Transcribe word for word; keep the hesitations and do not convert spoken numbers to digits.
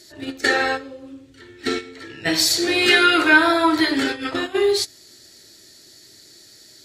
me down, mess me around and then worse.